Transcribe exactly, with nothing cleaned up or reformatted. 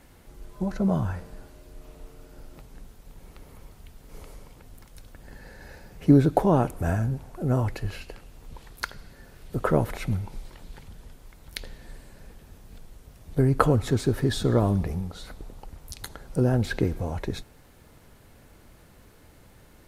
What am I? He was a quiet man, an artist, a craftsman, very conscious of his surroundings, a landscape artist.